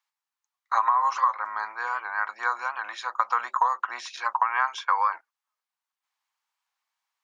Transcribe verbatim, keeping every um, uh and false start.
Hamabosgarren mendearen erdialdean Eliza Katolikoa krisi sakonean zegoen.